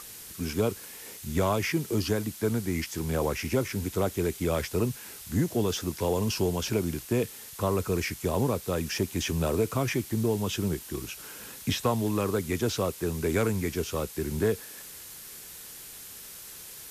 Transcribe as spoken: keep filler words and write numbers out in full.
Rüzgar yağışın özelliklerini değiştirmeye başlayacak. Çünkü Trakya'daki yağışların büyük olasılıkla havanın soğumasıyla birlikte karla karışık yağmur, hatta yüksek kesimlerde kar şeklinde olmasını bekliyoruz. İstanbullarda gece saatlerinde, yarın gece saatlerinde